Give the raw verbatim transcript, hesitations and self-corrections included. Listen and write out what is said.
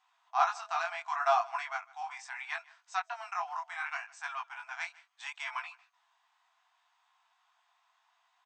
அரசு தலைமை கொறடா முனைவர் கோவி செழியன், சட்டமன்ற உறுப்பினர்கள் செல்வ பெருந்தகை, ஜி கே மணி,